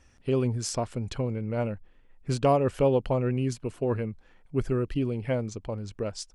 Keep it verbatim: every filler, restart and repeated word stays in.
Hailing his softened tone and manner, his daughter fell upon her knees before him, with her appealing hands upon his breast.